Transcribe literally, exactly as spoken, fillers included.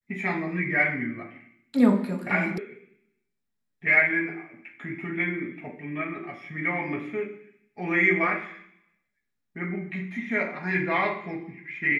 hiç anlamlı gelmiyorlar. Yok yok. Yani evet. Değerlerin, kültürlerin, toplumların asimile olması olayı var. Ve bu gittikçe hani daha korkunç bir şey